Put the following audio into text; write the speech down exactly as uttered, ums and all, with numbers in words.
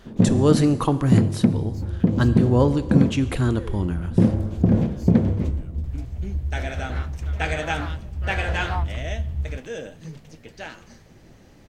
to us incomprehensible, and do all the good you can upon earth.